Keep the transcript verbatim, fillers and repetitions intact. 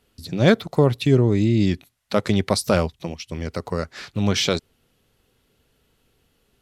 на эту квартиру и так и не поставил, потому что у меня такое... Ну, мы сейчас